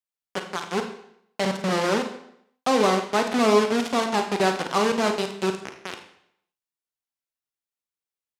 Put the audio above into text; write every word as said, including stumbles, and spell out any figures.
And tomorrow? Oh well, by tomorrow we shall have forgotten all about these books.